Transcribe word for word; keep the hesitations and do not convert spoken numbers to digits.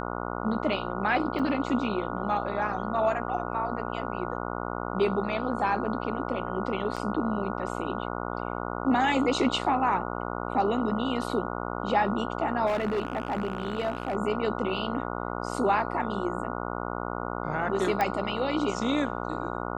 no treino, mais do que durante o dia. Numa, ah, uma hora normal da minha vida, bebo menos água do que no treino. No treino eu sinto muita sede. Mas deixa eu te falar, falando nisso, já vi que tá na hora de eu ir pra academia, fazer meu treino, suar a camisa. Ah, Você que... vai também hoje? Sim,